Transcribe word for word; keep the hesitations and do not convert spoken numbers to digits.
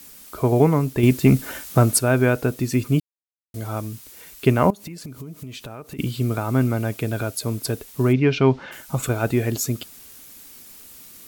Corona und Dating waren zwei Wörter, die sich nicht haben. Genau aus diesen Gründen starte ich im Rahmen meiner Generation Z Radioshow auf Radio Helsinki.